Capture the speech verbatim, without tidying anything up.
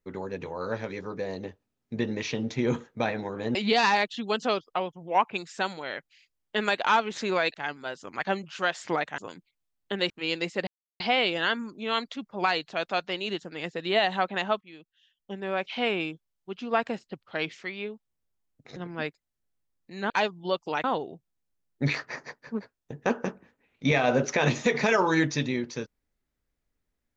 door to door? Have you ever been been missioned to by a Mormon? Yeah, I actually once I was I was walking somewhere and like obviously like I'm Muslim, like I'm dressed like I'm Muslim. And they me and they said, "Hey," and I'm you know, I'm too polite, so I thought they needed something. I said, "Yeah, how can I help you?" And they're like, "Hey, would you like us to pray for you?" And I'm like, "No." I look like no. Yeah, that's kind of kind of rude to do to